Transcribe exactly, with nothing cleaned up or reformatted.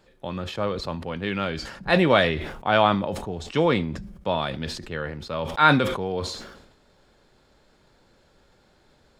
on the show at some point, who knows? Anyway, I am, of course, joined by Mister Kira himself, and, of course,